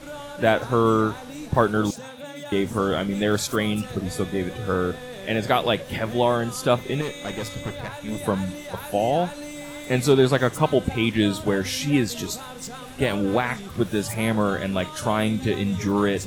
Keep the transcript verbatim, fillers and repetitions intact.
that her partner gave her. I mean, they're estranged, but he still gave it to her. And it's got like Kevlar and stuff in it, I guess, to protect you from a fall. And so there's like a couple pages where she is just getting whacked with this hammer and like trying to endure it